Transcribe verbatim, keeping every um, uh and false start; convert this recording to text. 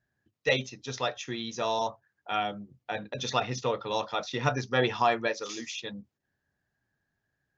dated, just like trees are, um, and, and just like historical archives. So you have this very high resolution